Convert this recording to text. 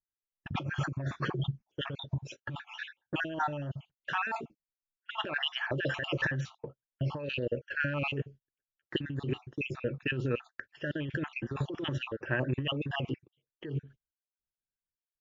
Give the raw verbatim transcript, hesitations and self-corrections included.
那他后来查对他的探索，然后他跟这个作者就是相当于跟写作互动时，他人家问他就是